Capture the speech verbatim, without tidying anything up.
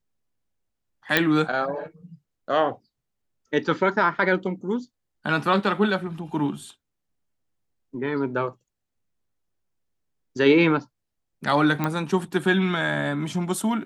حلو ده. اه. اه. انت اتفرجت على حاجه لتوم كروز؟ انا اتفرجت على كل افلام توم كروز. جامد دوت. زي ايه مثلا؟ اقول لك مثلا شفت فيلم مش امبوسول.